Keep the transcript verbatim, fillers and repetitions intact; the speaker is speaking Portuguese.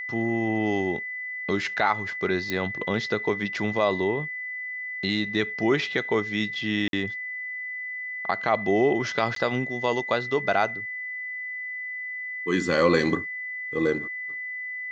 tipo os carros, por exemplo. Antes da Covid tinha um valor e depois que a Covid acabou, os carros estavam com o valor quase dobrado. Pois é, eu lembro. Eu lembro.